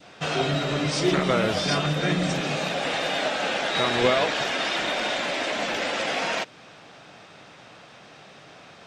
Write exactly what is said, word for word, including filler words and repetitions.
Tavares done well.